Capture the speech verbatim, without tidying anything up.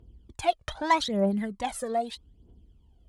Take pleasure in her desolation.